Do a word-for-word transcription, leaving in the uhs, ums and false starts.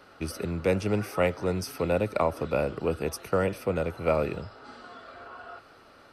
used in Benjamin Franklin's phonetic alphabet with its current phonetic value.